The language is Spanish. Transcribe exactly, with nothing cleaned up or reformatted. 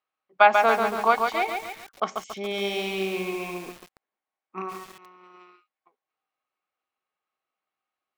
paso en un coche o si... mm,